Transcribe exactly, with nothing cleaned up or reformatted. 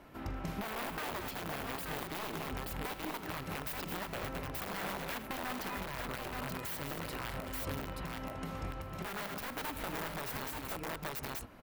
The mobile team members and band members working on conference together allow everyone to collaborate at the same time. The activity from your business is your business.